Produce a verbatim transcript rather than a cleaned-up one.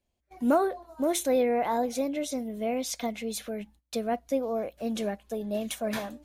Mo- most later Alexanders in various countries were directly or indirectly named for him.